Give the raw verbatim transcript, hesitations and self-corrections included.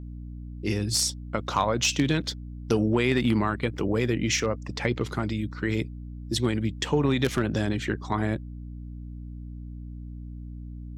is a college student, the way that you market, the way that you show up, the type of content you create is going to be totally different than if your client